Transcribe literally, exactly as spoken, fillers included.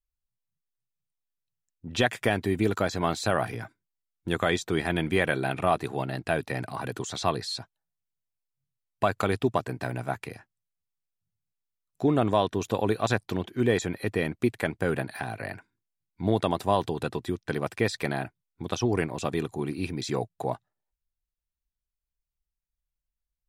Jack kääntyi vilkaisemaan Sarahia, joka istui hänen vierellään raatihuoneen täyteen ahdetussa salissa. Paikka oli tupaten täynnä väkeä. Kunnanvaltuusto oli asettunut yleisön eteen pitkän pöydän ääreen. Muutamat valtuutetut juttelivat keskenään, mutta suurin osa vilkuili ihmisjoukkoa.